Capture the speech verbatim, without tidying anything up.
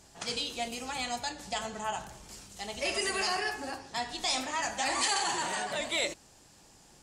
Jadi yang di rumah yang nonton jangan berharap. Karena kita, eh, kita berharap, nah, kita yang berharap. Jangan. Oke. Okay.